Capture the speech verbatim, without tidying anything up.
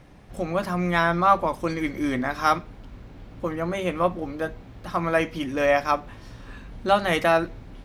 ผมก็ทำงานมากกว่าคนอื่นๆนะครับผมยังไม่เห็นว่าผมจะทำอะไรผิดเลยครับแล้วไหนจะ